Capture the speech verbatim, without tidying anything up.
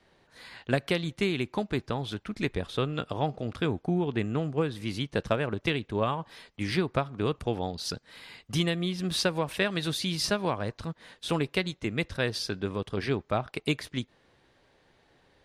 La qualité et les compétences de toutes les personnes rencontrées au cours des nombreuses visites à travers le territoire du Géoparc de Haute-Provence. Dynamisme, savoir-faire, mais aussi savoir-être sont les qualités maîtresses de votre géoparc, explique